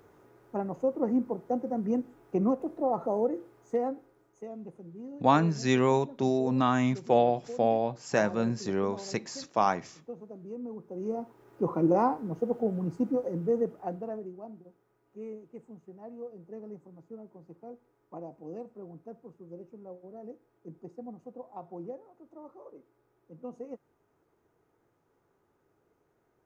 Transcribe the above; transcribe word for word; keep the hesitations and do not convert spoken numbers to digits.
Para nosotros es importante también que nuestros trabajadores sean one zero two nine four four seven zero six five. Entonces también me gustaría que ojalá nosotros como municipio, en vez de andar averiguando qué, qué funcionario entrega la información al concejal para poder preguntar por sus derechos laborales, empecemos nosotros a apoyar a nuestros trabajadores. Entonces